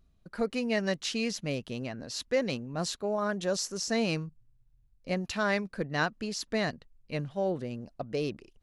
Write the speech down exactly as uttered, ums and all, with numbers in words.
The cooking and the cheese making and the spinning must go on just the same, and time could not be spent in holding a baby.